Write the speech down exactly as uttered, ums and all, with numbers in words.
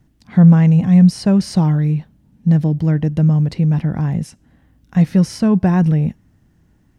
"Hermione, I am so sorry," Neville blurted the moment he met her eyes. "I feel so badly.